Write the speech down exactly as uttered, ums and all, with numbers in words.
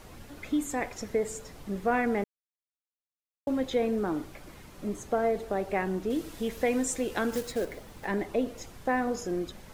peace activist, environmentalist, former Jain monk. Inspired by Gandhi, he famously undertook an eight thousand